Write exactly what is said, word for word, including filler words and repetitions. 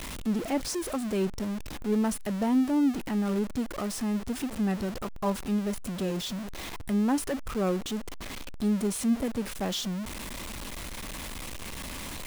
In the absence of data, we must abandon the analytic or scientific method of, of investigation and must approach it in the synthetic fashion.